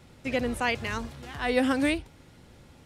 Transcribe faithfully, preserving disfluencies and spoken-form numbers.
To get inside now. Yeah, are you hungry?